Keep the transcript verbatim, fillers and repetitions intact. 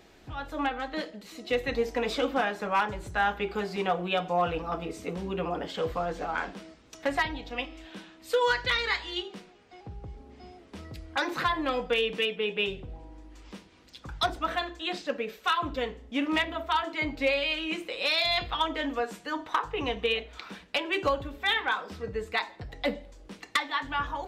So my brother suggested he's going to chauffeur us around and stuff because, you know, we are balling, obviously. Who wouldn't want to chauffeur us around? Fasanya to me. So what I Ons no baby baby. Ons begin eerst by Fountain. You remember Fountain days? Yeah, Fountain was still popping a bit. And we go to Fair House with this guy. I got my whole